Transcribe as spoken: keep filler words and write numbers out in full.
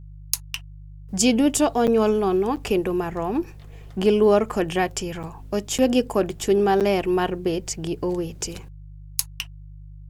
Ji duto onyuol nono kendo marom, gi luor kod ratiro, ochwegi kod chuny maler mar bet gi owete.